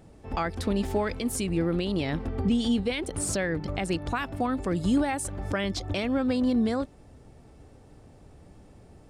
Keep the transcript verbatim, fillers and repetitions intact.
ARC twenty-four in Sibiu, Romania. The event served as a platform for U S, French, and Romanian military